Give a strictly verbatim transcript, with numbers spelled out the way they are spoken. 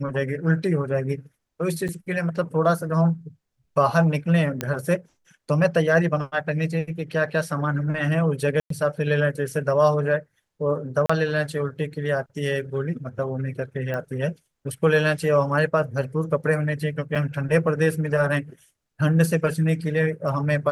हो जाएगी, उल्टी हो जाएगी। तो इस चीज के लिए मतलब थोड़ा सा जब हम बाहर निकले हैं घर से, तो हमें तैयारी बना करनी चाहिए कि क्या क्या सामान हमें है उस जगह के हिसाब से ले लेना चाहिए। जैसे दवा हो जाए तो दवा ले लेना चाहिए, उल्टी के लिए आती है एक गोली, मतलब वो नहीं करके ही आती है, उसको ले लेना चाहिए। और हमारे पास भरपूर कपड़े होने चाहिए, क्योंकि हम ठंडे प्रदेश में जा रहे हैं। ठंड से बचने के लिए हमें